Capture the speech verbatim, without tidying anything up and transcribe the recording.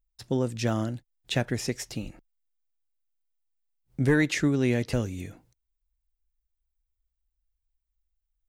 Gospel of John, chapter sixteen. Very truly I tell you,